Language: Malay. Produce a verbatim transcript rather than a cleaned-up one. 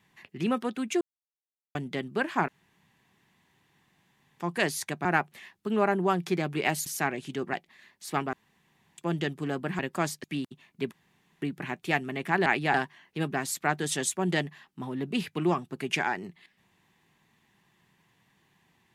lima puluh tujuh dan berharap fokus kepada pengeluaran wang K W S secara hidup berat. sembilan belas responden pula berharap kos P diberi perhatian manakala rakyat lima belas peratus responden mahu lebih peluang pekerjaan.